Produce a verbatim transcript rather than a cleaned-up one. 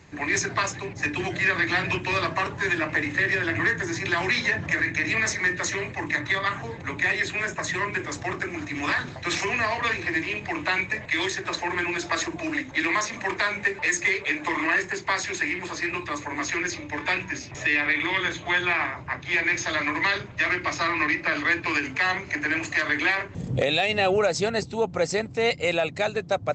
Ponía ese pasto, se tuvo que ir arreglando toda la parte de la periferia de la glorieta, es decir, la orilla, que requería una cimentación porque aquí abajo lo que hay es una estación de transporte multimodal. Entonces fue una obra de ingeniería importante que hoy se transforma en un espacio público. Y lo más importante es que en torno a este espacio seguimos haciendo transformaciones importantes. Se arregló la escuela aquí anexa a la normal, ya me pasaron ahorita el reto del C A M que tenemos que arreglar. En la inauguración estuvo presente el alcalde Tapatía